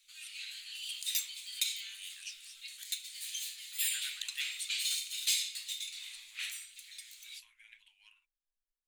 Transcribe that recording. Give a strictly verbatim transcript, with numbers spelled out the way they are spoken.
يعني انا عندي مسلسل صعب يعني بدور